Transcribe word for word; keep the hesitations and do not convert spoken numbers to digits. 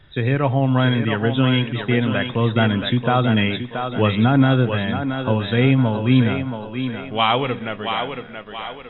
To hit a home run in the original Yankee Stadium that closed down in two thousand eight was none other than Jose Molina. Wow, I would have never got it.